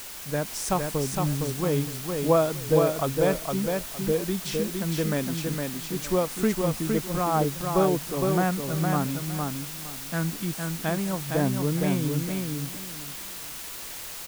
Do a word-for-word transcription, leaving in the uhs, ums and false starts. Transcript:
that suffered that in this way were the Alberti, the Ricci and the Medici, which were frequently deprived both of men and money, and if any of them remained